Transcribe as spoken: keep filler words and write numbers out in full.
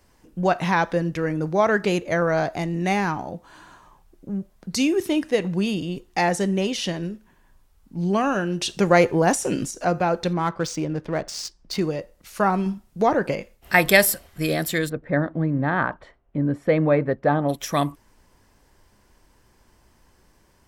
what happened during the Watergate era and now, do you think that we as a nation learned the right lessons about democracy and the threats to it from Watergate? I guess the answer is apparently not, in the same way that Donald Trump